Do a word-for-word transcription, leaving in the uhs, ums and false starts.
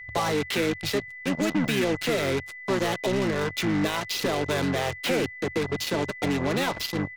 buy a cake, that it wouldn't be okay for that owner to not sell them that cake, that they would sell to anyone else. And